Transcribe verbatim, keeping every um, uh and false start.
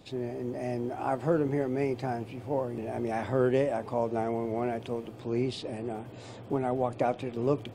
And, and I've heard him here many times before. I mean, I heard it, I called nine one one, I told the police, and uh, when I walked out there to look, the